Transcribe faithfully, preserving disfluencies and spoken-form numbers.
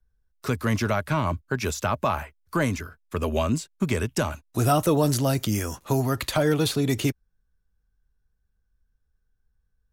Click Grainger dot com or just stop by. Grainger, for the ones who get it done. Without the ones like you, who work tirelessly to keep